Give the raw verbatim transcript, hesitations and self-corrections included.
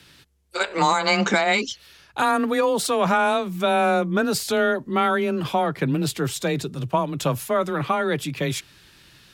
Good morning, Craig. And we also have uh, Minister Marion Harkin, Minister of State at the Department of Further and Higher Education.